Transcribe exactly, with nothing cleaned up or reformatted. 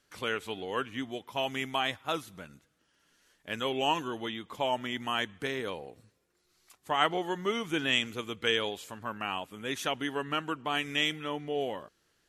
declares the Lord. You will call me my husband, and no longer will you call me my Baal. For I will remove the names of the Baals from her mouth, and they shall be remembered by name no more.